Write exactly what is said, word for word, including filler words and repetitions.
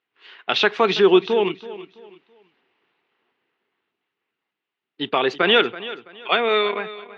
À chaque fois que j'y retourne, il parle espagnol. Ouais, ouais, ouais, ouais.